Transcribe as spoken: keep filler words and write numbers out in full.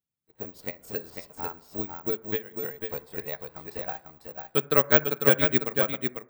circumstances. Um, we, we're very, very pleased with the outcome today. Bentrokan terjadi di perbatasan